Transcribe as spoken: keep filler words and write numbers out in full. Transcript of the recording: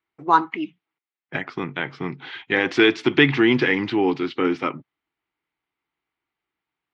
one team. Excellent, excellent. Yeah, it's it's the big dream to aim towards, I suppose, that